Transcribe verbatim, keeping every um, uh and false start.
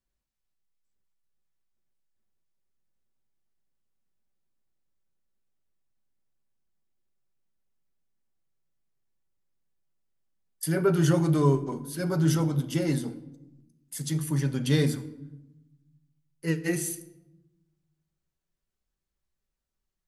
Você lembra do jogo do, você lembra do jogo do Jason? Você tinha que fugir do Jason? Esse,